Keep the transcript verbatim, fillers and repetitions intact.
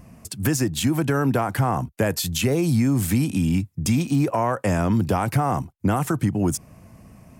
Visit Juvederm dot com. That's J U V E D E R M dot com. Not for people with...